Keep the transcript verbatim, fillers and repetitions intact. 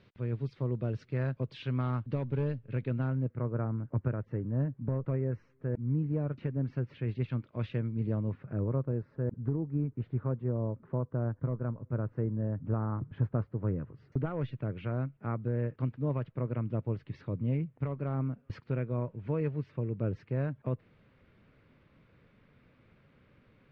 Województwo lubelskie otrzyma dobry, regionalny program operacyjny, bo to jest miliard siedemset sześćdziesiąt osiem milionów euro. To jest drugi, jeśli chodzi o kwotę, program operacyjny dla szesnastu województw. Udało się także, aby kontynuować program dla Polski Wschodniej, program, z którego województwo lubelskie od